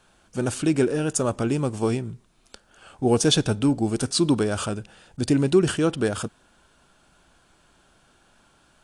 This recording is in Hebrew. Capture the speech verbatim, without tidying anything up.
ונפליג אל ארץ המפלים הגבוהים. הוא רוצה שתדוגו ותצודו ביחד, ותלמדו לחיות ביחד.